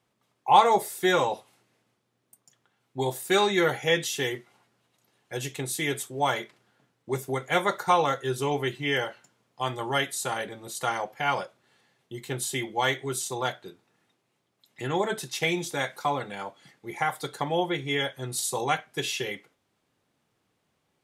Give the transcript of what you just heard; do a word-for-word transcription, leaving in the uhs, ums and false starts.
autofill will fill your head shape, as you can see it's white, with whatever color is over here on the right side in the style palette. You can see white was selected. In order to change that color now, we have to come over here and select the shape